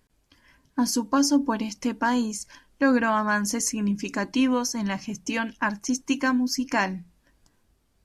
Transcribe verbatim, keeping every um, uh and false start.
A su paso por este país logró avances significativos en la gestión artística musical.